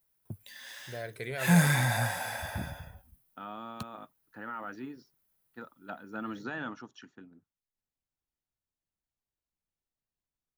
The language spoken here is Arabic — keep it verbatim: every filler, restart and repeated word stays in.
ده كريم عبد العزيز. اه كريم عبد العزيز كده. لا، زي انا مش زي انا ما شفتش الفيلم ده.